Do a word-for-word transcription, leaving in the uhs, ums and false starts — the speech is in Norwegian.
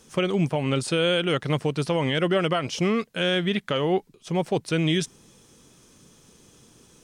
For en omfavnelse Løken har fått i Stavanger, og Bjarne Berntsen eh, virker jo som har fått seg en ny